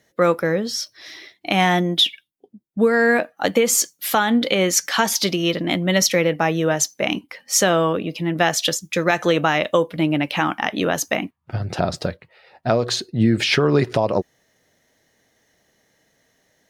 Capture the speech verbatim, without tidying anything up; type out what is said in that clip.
brokers. And we're this fund is custodied and administered by U S Bank. So you can invest just directly by opening an account at U S Bank. Fantastic. Alex, you've surely thought a